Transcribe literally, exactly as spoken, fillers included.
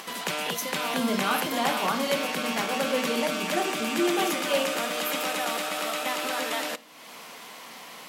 இந்த நாட்டுல வானிலை பற்றின தகவல்கள் எல்லாம் இவ்வளவு துல்லியமா இருக்கே.